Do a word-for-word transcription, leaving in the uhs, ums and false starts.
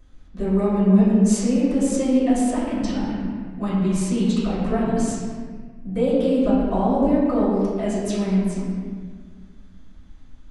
The Roman women saved the city a second time when besieged by Brennus. They gave up all their gold as its ransom.